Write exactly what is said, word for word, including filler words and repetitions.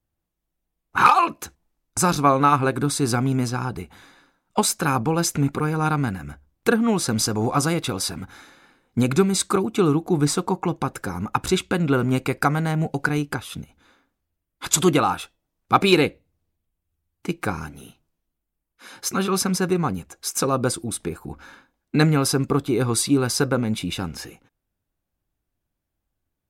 Halt! Zařval náhle kdosi za mými zády. Ostrá bolest mi projela ramenem. Trhnul jsem sebou a zaječel jsem. Někdo mi skroutil ruku vysoko k lopatkám a přišpendlil mě ke kamennému okraji kašny. A co to děláš? Papíry! Tykání. Snažil jsem se vymanit, zcela bez úspěchu. Neměl jsem proti jeho síle sebe menší šanci.